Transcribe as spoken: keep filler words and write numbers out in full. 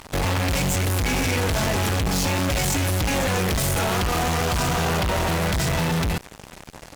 Makes you feel like, she makes you feel like a star.